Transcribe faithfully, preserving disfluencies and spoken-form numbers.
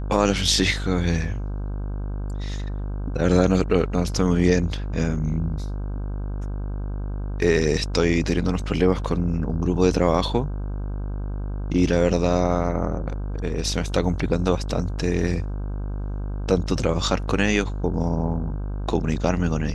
Hola Francisco, eh, la verdad no, no- no estoy muy bien. Em, eh, estoy teniendo unos problemas con un grupo de trabajo y la verdad eh, se me está complicando bastante tanto trabajar con ellos como comunicarme con ellos.